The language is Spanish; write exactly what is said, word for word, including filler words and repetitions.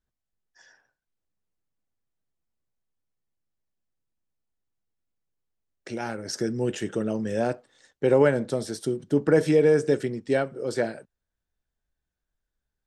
Claro, es que es mucho y con la humedad. Pero bueno, entonces tú, tú prefieres definitivamente, o sea,